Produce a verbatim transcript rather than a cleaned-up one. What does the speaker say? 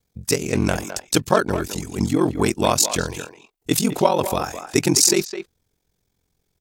day and night to partner with you in your weight loss journey. If you qualify, they can safely